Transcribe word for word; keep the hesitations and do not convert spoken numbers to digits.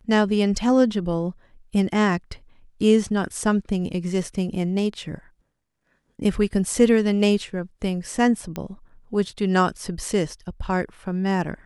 Now the intelligible in act is not something existing in nature. If we consider the nature of things sensible, which do not subsist apart from matter,